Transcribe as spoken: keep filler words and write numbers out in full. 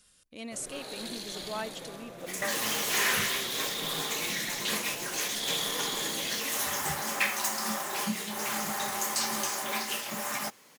In escaping, he was obliged to leave them.